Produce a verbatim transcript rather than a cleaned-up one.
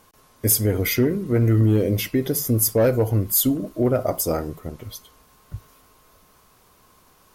Es wäre schön, wenn du mir in spätestens zwei Wochen zu- oder absagen könntest.